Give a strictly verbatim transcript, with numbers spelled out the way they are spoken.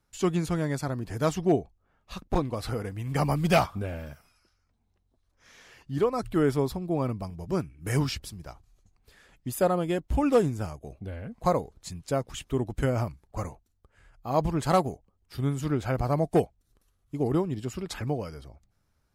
수적인 성향의 사람이 대다수고 학번과 서열에 민감합니다. 네. 이런 학교에서 성공하는 방법은 매우 쉽습니다. 윗사람에게 폴더 인사하고 네. 괄호 진짜 구십 도로 굽혀야 함 괄호 아부를 잘하고 주는 술을 잘 받아먹고 이거 어려운 일이죠. 술을 잘 먹어야 돼서